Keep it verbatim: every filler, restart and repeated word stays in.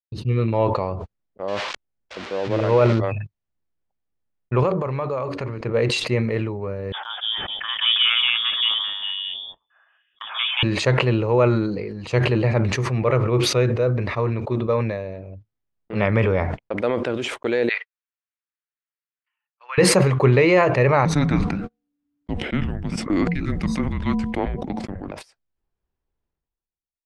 تصميم المواقع. اه، كنت عبارة اللي عن هو ايه بقى؟ ال- لغات برمجة أكتر بتبقى إتش تي إم إل، والشكل اللي هو ال- الشكل اللي احنا بنشوفه من بره في الويب سايت ده بنحاول نكوده بقى ون- مم. ونعمله يعني. طب ده ما بتاخدوش في الكلية ليه؟ هو لسه في الكلية تقريبا على سنة تالتة. طب حلو، بس اكيد انت بتاخده دلوقتي بتعمق اكتر مع نفسك.